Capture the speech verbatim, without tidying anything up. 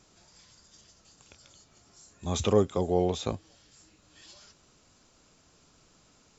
настройка голоса